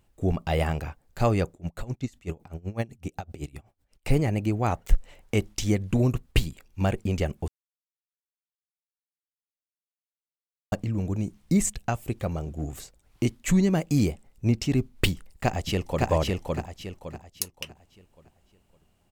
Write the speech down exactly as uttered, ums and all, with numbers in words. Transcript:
kuom ayanga ka oya kuom counties piero ang'wen gi abiriyo. Kenya nigi wath e tie duond pi mar Indian Ocean iluongo ni East Africa Mangroves. E chunye ma iye nitiere pi ka achiel kod achiel kod achiel kod achiel kod